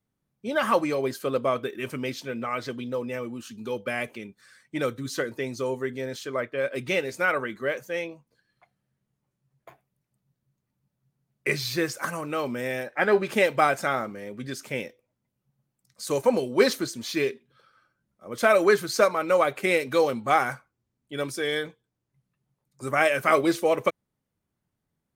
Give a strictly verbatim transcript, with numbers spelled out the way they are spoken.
you know how we always feel about the information and knowledge that we know now. We wish we can go back and, you know, do certain things over again and shit like that. Again, it's not a regret thing. It's just, I don't know, man. I know we can't buy time, man. We just can't. So if I'm going to wish for some shit, I'm going to try to wish for something I know I can't go and buy. You know what I'm saying? Because if I, if I wish for all the